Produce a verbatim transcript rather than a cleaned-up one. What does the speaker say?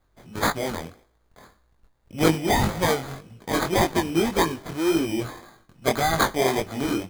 the channel. When we have, as we've been moving through the Gospel of Luke,